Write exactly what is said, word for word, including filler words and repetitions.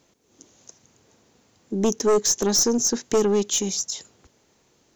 битва экстрасенсов первая часть